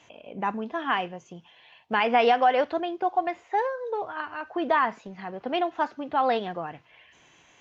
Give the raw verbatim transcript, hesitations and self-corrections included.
é, dá muita raiva, assim. Mas aí agora eu também tô começando a, a cuidar, assim, sabe? Eu também não faço muito além agora.